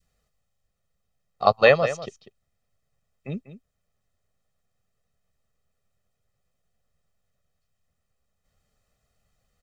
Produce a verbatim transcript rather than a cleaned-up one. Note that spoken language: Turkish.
Anlayamaz ki. Hı?